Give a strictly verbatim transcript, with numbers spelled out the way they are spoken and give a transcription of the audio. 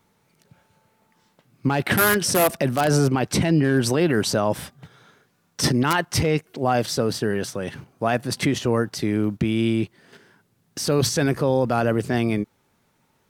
My current self advises my ten years later self to not take life so seriously. Life is too short to be so cynical about everything. And